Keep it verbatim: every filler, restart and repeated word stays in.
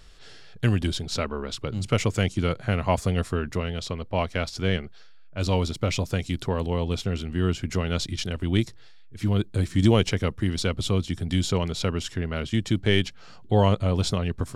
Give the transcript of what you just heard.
in reducing cyber risk. But mm. special thank you to Hannah Hoflinger for joining us on the podcast today. And as always, a special thank you to our loyal listeners and viewers who join us each and every week. If you want, if you do want to check out previous episodes, you can do so on the Cybersecurity Matters YouTube page or on, uh, listen on your preferred